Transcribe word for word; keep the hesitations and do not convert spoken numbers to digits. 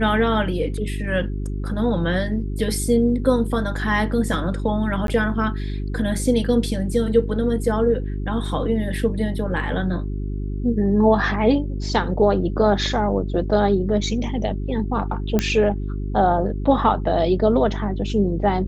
绕绕里，就是可能我们就心更放得开，更想得通，然后这样的话，可能心里更平静，就不那么焦虑，然后好运说不定就来了呢。嗯，我还想过一个事儿，我觉得一个心态的变化吧，就是呃，不好的一个落差，就是你在